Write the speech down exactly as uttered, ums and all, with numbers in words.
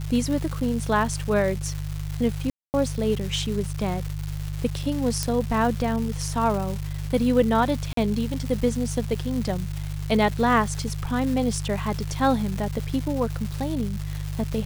These were the queen's last words, and a few hours later she was dead. The king was so bowed down with sorrow that he would not attend even to the business of the kingdom, and at last his prime minister had to tell him that the people were complaining that they